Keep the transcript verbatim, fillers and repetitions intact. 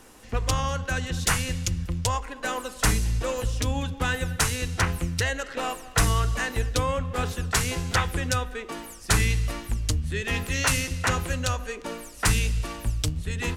From under your sheet, walking down the street, no shoes by your feet. Ten o'clock on and you don't brush your teeth. Nothing, nothing, see, see the teeth. Nothing, nothing, see, see the